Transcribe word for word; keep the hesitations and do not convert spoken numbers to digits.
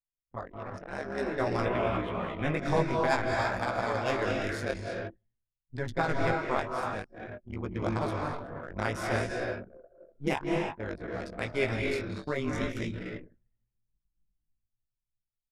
part, you know, I really don't want to do it. And then they called me back about a half hour later and they said, there's got to be a price that you would do a house party for. And I said, yeah, there is a price. And I gave them this crazy figure.